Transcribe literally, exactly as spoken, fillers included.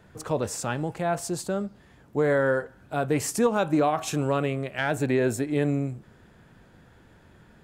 It's called a simulcast system, where uh, they still have the auction running as it is in